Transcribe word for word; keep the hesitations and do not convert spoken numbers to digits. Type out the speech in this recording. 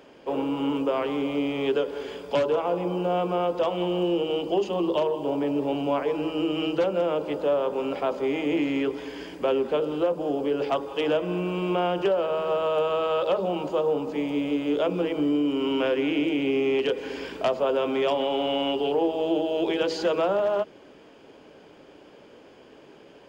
بعيد قد علمنا ما تنقص الأرض منهم وعندنا كتاب حفيظ بل كذبوا بالحق لما جاءهم فهم في أمر مريج أفلم ينظروا إلى السماء